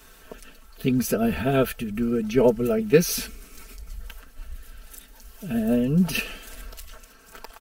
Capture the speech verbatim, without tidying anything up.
things I have to do a job like this. And